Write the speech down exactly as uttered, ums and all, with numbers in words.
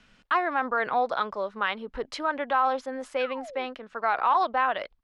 I remember an old uncle of mine who put two hundred dollars in the savings bank and forgot all about it.